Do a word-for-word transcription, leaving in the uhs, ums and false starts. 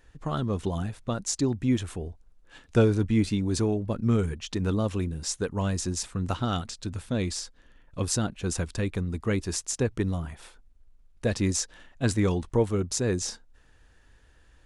prime of life, but still beautiful, though the beauty was all but merged in the loveliness that rises from the heart to the face of such as have taken the greatest step in life. That is, as the old proverb says,